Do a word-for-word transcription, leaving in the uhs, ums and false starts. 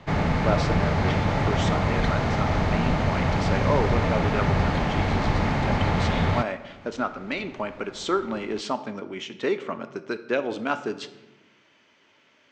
lesson every first Sunday, but it's not the main point to say, oh, look how the devil tempted Jesus, he's going to tempt you the same way. That's not the main point, but it certainly is something that we should take from it, that the devil's methods